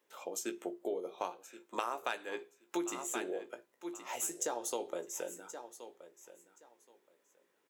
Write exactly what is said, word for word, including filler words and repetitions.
口试不过的话，麻烦的不仅是我们，还是教授本身啊。